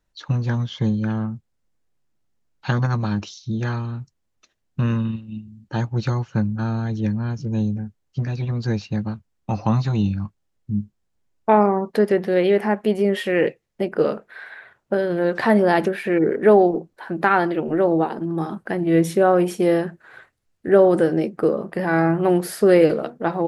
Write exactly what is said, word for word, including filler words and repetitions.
葱姜水呀，还有那个马蹄呀，嗯，白胡椒粉啊、盐啊之类的，应该就用这些吧。哦，黄酒也要。嗯哦，对对对，因为它毕竟是那个，呃，看起来就是肉很大的那种肉丸嘛，感觉需要一些肉的那个给它弄碎了，然后